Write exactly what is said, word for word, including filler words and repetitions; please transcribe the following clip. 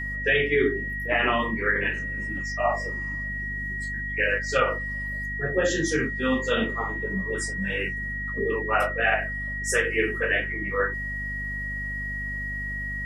Thank you, panel. Very nice. This is awesome. It's grouped together. So my question sort of builds on a comment that Melissa made a little while back. This idea of connecting your